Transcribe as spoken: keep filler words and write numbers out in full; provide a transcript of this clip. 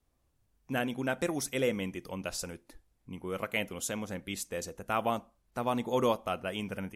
nämä, niin kuin, nämä peruselementit on tässä nyt niin kuin rakentunut semmoiseen pisteeseen, että tämä vaan, tämä vaan niin kuin odottaa tätä internetin